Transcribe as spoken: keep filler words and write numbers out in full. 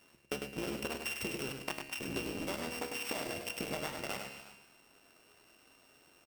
Bidrag till Bildaren och kärlek till varandra.